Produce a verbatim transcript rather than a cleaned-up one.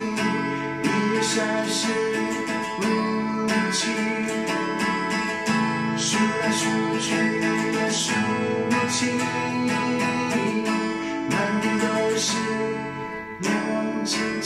一霎时无情，数来数去也数不清，满地都是。